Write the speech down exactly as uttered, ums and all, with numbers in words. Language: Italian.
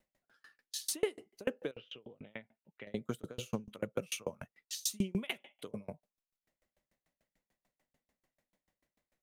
Se tre persone, ok, in questo caso sono tre persone, si mettono